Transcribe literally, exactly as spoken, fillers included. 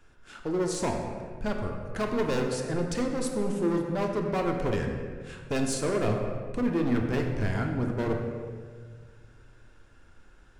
A little salt, pepper, a couple of eggs, and a tablespoonful of melted butter put in. Then sew it up, put it in your bake pan with about a